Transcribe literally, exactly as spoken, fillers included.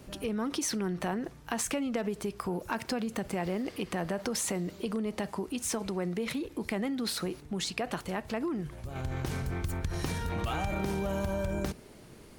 Emankizun hontan, azken hilabeteko aktualitatearen eta datozen egunetako hitzorduen berri ukanen duzue musika tarteak lagun.